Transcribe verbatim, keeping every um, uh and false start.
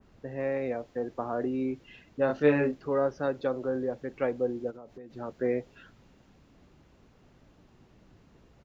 है या फिर पहाड़ी या ओके। फिर थोड़ा-सा जंगल या फिर ट्राइबल जगह पे जहाँ पे